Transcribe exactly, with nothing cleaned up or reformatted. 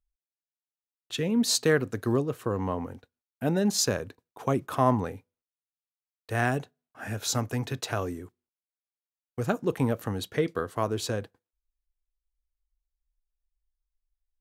James stared at the gorilla for a moment, and then said, quite calmly, "Dad, I have something to tell you." Without looking up from his paper, Father said,